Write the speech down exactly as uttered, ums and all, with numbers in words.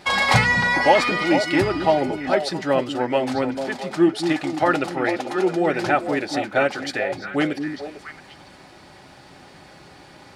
The Boston Police Gaelic column of pipes and drums were among more than fifty groups taking part in the parade, a little more than halfway to Saint Patrick's Day. Weymouth